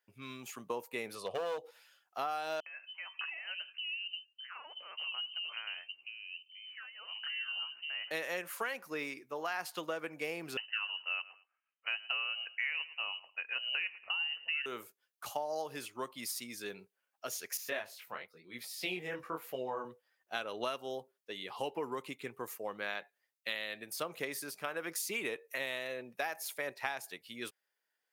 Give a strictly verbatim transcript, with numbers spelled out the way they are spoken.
hmms from both games as a whole. Uh, and, and frankly, the last eleven games of call his rookie season a success, frankly. We've seen him perform at a level that you hope a rookie can perform at, and in some cases kind of exceed it, and that's fantastic. He is